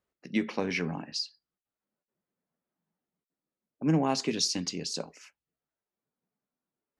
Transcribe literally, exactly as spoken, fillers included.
that you close your eyes. I'm going to ask you to center yourself.